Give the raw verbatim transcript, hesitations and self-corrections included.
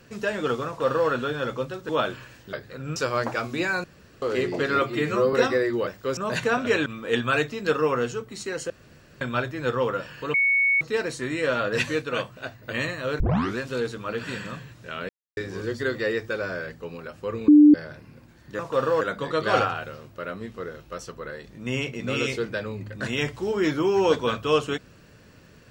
veinte años que lo conozco a Robert, el dueño de los contactos, igual. Las cosas van cambiando, eh, y, pero lo que no, cam queda igual. no cambia el, el maletín de Robert. Yo quisiera saber el maletín de Robert. Por lo postear ese día de Pietro, ¿eh? A ver, dentro de ese maletín, ¿no? no es, yo creo que ahí está la, como la fórmula. Conozco la Coca-Cola. Claro, para mí por, pasa por ahí. Ni, no ni, lo suelta nunca. Ni Scooby-Doo con todo su